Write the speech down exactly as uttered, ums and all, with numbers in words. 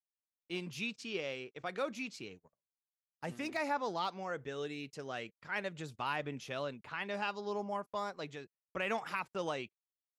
in G T A, if I go G T A World, I mm-hmm. think I have a lot more ability to like kind of just vibe and chill and kind of have a little more fun. Like just, but I don't have to like